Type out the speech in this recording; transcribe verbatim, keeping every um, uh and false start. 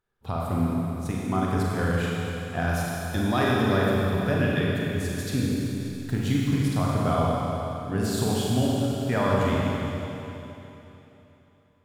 Pa from Saint Monica's Parish asked, in light of the life of Pope Benedict the sixteenth, could you please talk about ressourcement theology